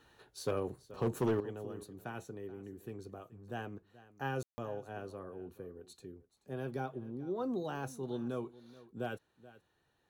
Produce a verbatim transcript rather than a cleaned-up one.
So hopefully we're going to learn some fascinating new things about them as well as our old favorites too. And I've got one last little note that